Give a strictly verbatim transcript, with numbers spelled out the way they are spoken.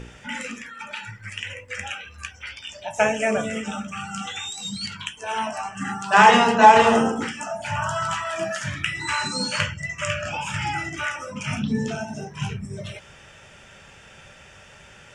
ताड़ियों ताड़ियों